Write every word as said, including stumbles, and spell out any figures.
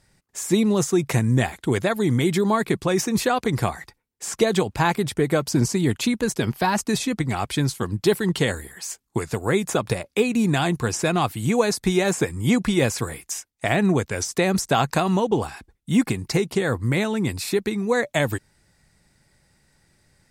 Seamlessly connect with every major marketplace and shopping cart. Schedule package pickups and see your cheapest and fastest shipping options from different carriers, with rates up to eighty-nine percent off U S P S and U P S rates. And with the Stamps dot com mobile app, you can take care of mailing and shipping wherever.